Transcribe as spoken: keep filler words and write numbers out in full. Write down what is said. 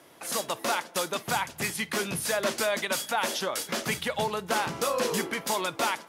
It's not the fact though, the fact is you couldn't sell a burger to Facho. Think you're all of that, no. You'd be falling back